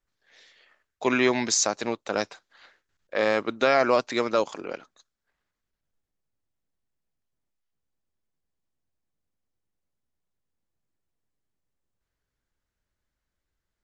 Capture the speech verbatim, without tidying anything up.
كل يوم بالساعتين والتلاتة. آه، بتضيع الوقت جامد أوي، خلي بالك.